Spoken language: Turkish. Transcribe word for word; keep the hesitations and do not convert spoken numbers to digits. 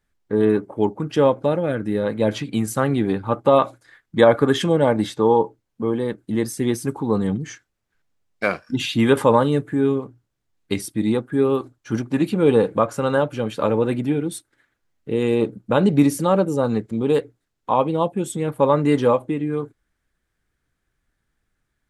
e, korkunç cevaplar verdi ya. Gerçek insan gibi. Hatta bir arkadaşım önerdi, işte o böyle ileri seviyesini kullanıyormuş. Evet. Bir şive falan yapıyor. Espri yapıyor. Çocuk dedi ki böyle, bak sana ne yapacağım, işte arabada gidiyoruz. E, ben de birisini aradı zannettim. Böyle abi ne yapıyorsun ya falan diye cevap veriyor.